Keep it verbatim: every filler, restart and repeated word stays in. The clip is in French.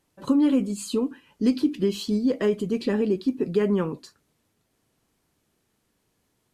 La première édition, l'équipe des filles a été déclarée l'équipe gagnante.